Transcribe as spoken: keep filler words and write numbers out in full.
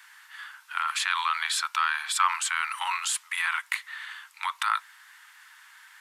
Sjellannissa tai Samsön Onsbjerg, mutta